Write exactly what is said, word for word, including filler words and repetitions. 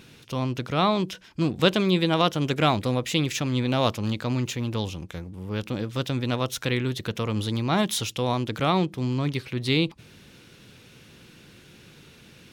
то андеграунд... Ну, в этом не виноват андеграунд, он вообще ни в чем не виноват, он никому ничего не должен. Как бы. В этом, в этом виноваты скорее люди, которым занимаются, что андеграунд у многих людей...